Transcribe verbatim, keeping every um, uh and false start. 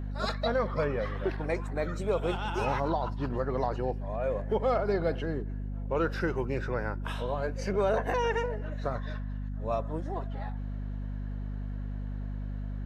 反正可以啊，买买个机票飞。我看辣子鸡腿这个辣椒，哎呦，我勒个去！老弟吃一口给你十块钱。我刚才吃过了。三十。我不要钱。